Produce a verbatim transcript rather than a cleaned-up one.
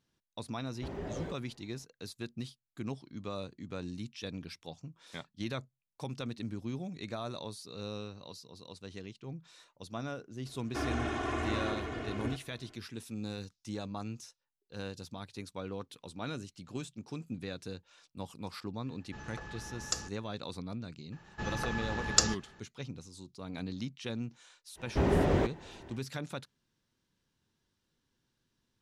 aus meiner Sicht super wichtig ist, es wird nicht genug über, über Lead-Gen gesprochen. Ja. Jeder kommt damit in Berührung, egal aus, äh, aus, aus, aus welcher Richtung. Aus meiner Sicht so ein bisschen der, der noch nicht fertig geschliffene Diamant äh, des Marketings, weil dort aus meiner Sicht die größten Kundenwerte noch, noch schlummern und die Practices sehr weit auseinandergehen. Aber das werden wir ja heute gleich besprechen. Das ist sozusagen eine Lead-Gen-Special-Folge. Du bist kein Vertreter